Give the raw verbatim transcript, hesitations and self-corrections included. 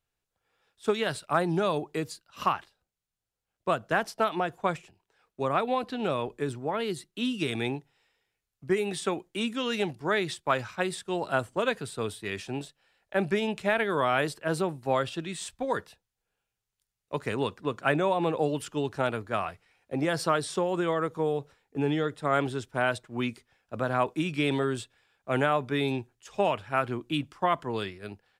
So yes, I know it's hot, but that's not my question. What I want to know is why is e-gaming being so eagerly embraced by high school athletic associations and being categorized as a varsity sport? Okay, look, look, I know I'm an old school kind of guy. And yes, I saw the article in the New York Times this past week about how e-gamers are now being taught how to eat properly and